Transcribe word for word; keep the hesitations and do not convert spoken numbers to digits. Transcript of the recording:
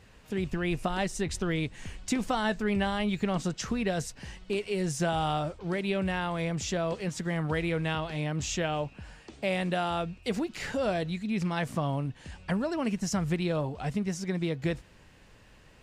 three three, five six three, two five three nine. You can also tweet us. It is uh, Radio Now A M Show, Instagram Radio Now A M Show. And uh, if we could, you could use my phone. I really want to get this on video. I think this is going to be a good